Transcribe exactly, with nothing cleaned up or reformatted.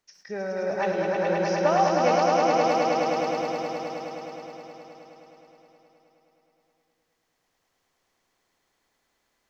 Que, allez, allez, le sport ou l'activité?